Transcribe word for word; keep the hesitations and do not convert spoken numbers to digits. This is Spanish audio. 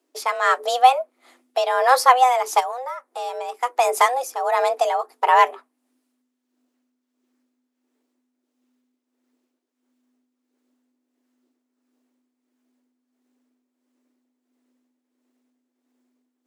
se llama Viven, pero no sabía de la segunda. Eh, me dejas pensando y seguramente la busques para verla.